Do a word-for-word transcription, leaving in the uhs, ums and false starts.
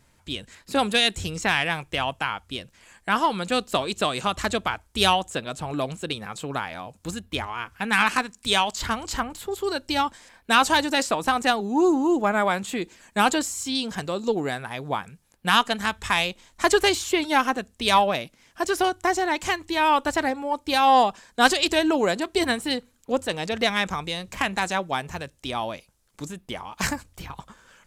便，所以我们就会停下来让雕大便。然后我们就走一走以后，他就把雕整个从笼子里拿出来哦，不是屌啊，他拿了他的雕，长长粗粗的雕拿出来，就在手上这样呜呜玩来玩去，然后就吸引很多路人来玩，然后跟他拍，他就在炫耀他的雕哎，他就说大家来看雕，大家来摸雕哦，然后就一堆路人就变成是我整个就晾在旁边看大家玩他的雕哎，不是屌啊屌。